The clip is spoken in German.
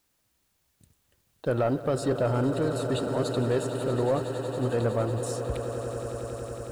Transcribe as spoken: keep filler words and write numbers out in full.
Der landbasierte Handel zwischen Ost und West verlor an Relevanz.